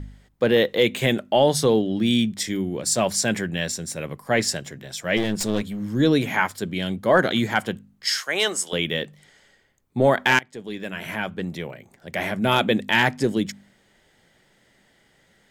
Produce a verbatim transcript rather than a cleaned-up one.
but it, it can also lead to a self-centeredness instead of a Christ-centeredness, right? And so like you really have to be on guard. You have to translate it more actively than I have been doing. Like I have not been actively